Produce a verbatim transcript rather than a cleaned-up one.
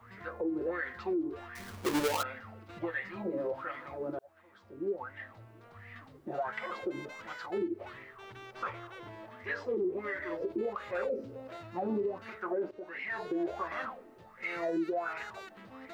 over there too. If you want to get an email from me when I post a new one. And I post them once a week. So, this little word is Orpheus. I only want to get the rest of the hell there for now. And, uh,